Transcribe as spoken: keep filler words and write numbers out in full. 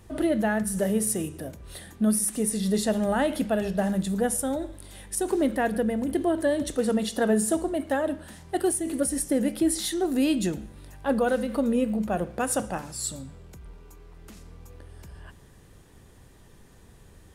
propriedades da receita. Não se esqueça de deixar um like para ajudar na divulgação. Seu comentário também é muito importante, pois somente através do seu comentário é que eu sei que você esteve aqui assistindo o vídeo. Agora vem comigo para o passo a passo.